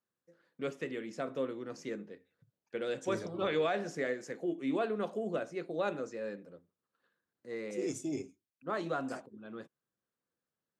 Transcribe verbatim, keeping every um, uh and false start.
no exteriorizar todo lo que uno siente. Pero después sí, uno igual, se, se, igual uno juzga, sigue jugando hacia adentro. Eh, sí, sí. No hay bandas como la nuestra.